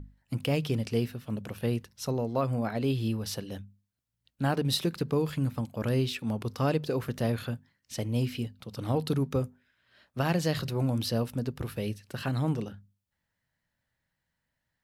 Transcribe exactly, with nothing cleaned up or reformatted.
Een kijkje in het leven van de profeet sallallahu alayhi wasallam. Na de mislukte pogingen van Quraysh om Abu Talib te overtuigen zijn neefje tot een halt te roepen, waren zij gedwongen om zelf met de profeet te gaan handelen.